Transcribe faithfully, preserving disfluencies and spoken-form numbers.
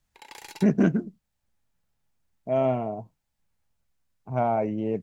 हाँ हाँ, ये